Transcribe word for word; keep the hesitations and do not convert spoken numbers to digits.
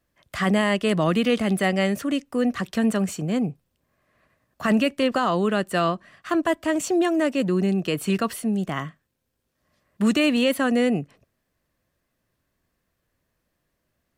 단아하게 머리를 단장한 소리꾼 박현정 씨는 관객들과 어우러져 한바탕 신명나게 노는 게 즐겁습니다. 무대 위에서는